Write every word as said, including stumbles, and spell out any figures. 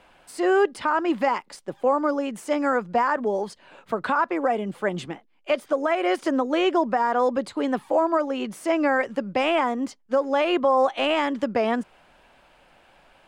sued Tommy Vext, the former lead singer of Bad Wolves, for copyright infringement. It's the latest in the legal battle between the former lead singer, the band, the label, and the band's